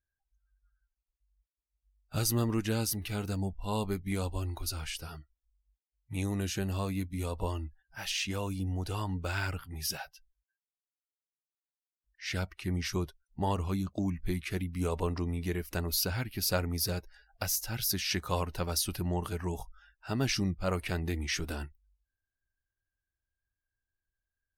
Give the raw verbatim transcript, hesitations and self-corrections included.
عزمم رو جزم کردم و پا به بیابان گذاشتم. میون شنهای بیابان اشیایی مدام برق میزد. شب که میشد مارهای غول پیکری بیابان رو میگرفتن و سحر که سر میزد از ترس شکار توسط مرغ رخ همشون پراکنده میشدن.